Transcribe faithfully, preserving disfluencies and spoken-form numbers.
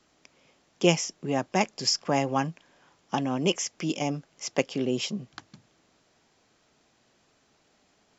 guess we are back to square one on our next P M speculation